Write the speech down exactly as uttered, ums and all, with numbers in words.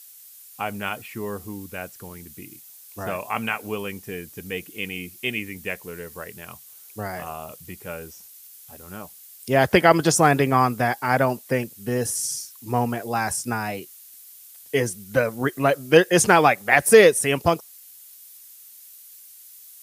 I'm not sure who that's going to be. Right. So I'm not willing to to make any anything declarative right now. Right. Uh, because I don't know. Yeah, I think I'm just landing on that. I don't think this moment last night is the re- like. It's not like that's it. C M Punk